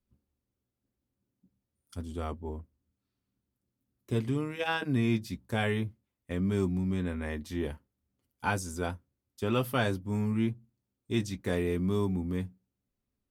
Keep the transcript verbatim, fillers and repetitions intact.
Ajụjụ abụọ. Kedu nri a na-ejikarị eme emume na Naịjirịa? Azịza: jollof rice bụ nri ejikarị eme emume.